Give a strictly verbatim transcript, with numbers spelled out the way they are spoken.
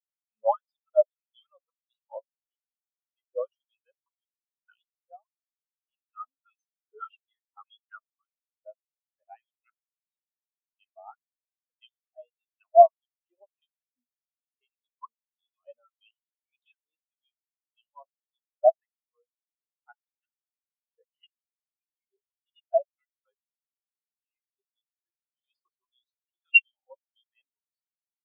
neunzehnhundertneunundfünfzig ausgespielt, die deutsche Gesetzgebung im gleichen Jahr, die dann das Hörspiel kamen erstmals in das dreiundachtzig auf den Markt, in dem eine Dauer von vierundvierzig Minuten zehn Sekunden zu einer recht gütemäßigen Simon-Klassik folgt, hat der Kind Gefühle und nicht Alltagsweise. Musik ist Justus Peter Schirmhoff, die Sendung